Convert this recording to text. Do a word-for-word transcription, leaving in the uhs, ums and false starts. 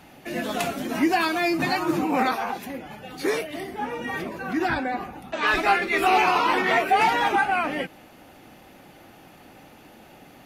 ഇതാണ് ഇതിന്റെ കണ്ടിട്ട് പോണ ഇതാണ്